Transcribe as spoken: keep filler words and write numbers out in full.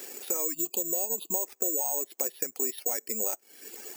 So you can manage multiple wallets by simply swiping left.